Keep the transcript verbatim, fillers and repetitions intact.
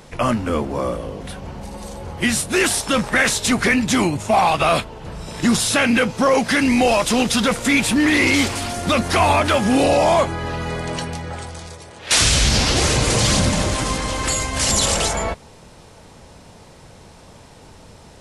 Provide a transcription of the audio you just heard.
Underworld. Is this the best you can do, Father? You send a broken mortal to defeat me, the god of war?